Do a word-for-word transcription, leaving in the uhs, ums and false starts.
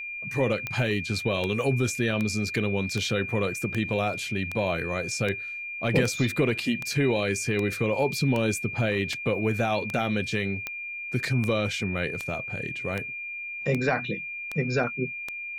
product page as well. And obviously Amazon's going to want to show products that people actually buy, right? So I guess we've got to keep two eyes here. We've got to optimize the page, but without damaging the conversion rate of that page, right? Exactly. Exactly.